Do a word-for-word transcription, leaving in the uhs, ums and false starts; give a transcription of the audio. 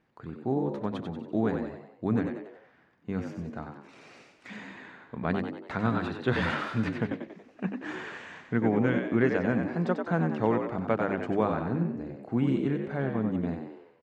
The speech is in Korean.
그리고 두 번째 곡은 오웬, 오늘 이었습니다. 많이 당황하셨죠? 그리고 오늘 의뢰자는 한적한 겨울 밤바다를 좋아하는 네, 구이일팔 번님의